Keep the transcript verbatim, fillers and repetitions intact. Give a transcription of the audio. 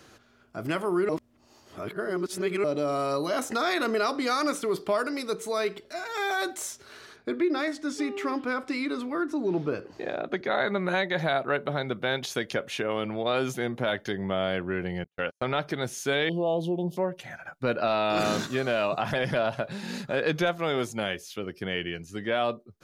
I've never really... I'm just thinking, but uh, last night, I mean, I'll be honest, there was part of me that's like, eh, it's, it'd be nice to see Trump have to eat his words a little bit. Yeah, the guy in the MAGA hat right behind the bench they kept showing was impacting my rooting interest. I'm not going to say who I was rooting for, Canada, but, um, you know, I uh, it definitely was nice for the Canadians. The gal,